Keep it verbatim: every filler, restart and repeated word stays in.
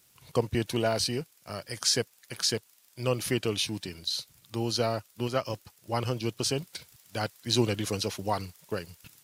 compared to last year, uh, except except non-fatal shootings. Those are those are up one hundred percent. That is only a difference of one crime.